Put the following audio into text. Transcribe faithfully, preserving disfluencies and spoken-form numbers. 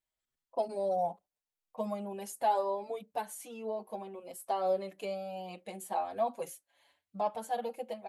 como, como en un estado muy pasivo, como en un estado en el que pensaba, no, pues va a pasar lo que tenga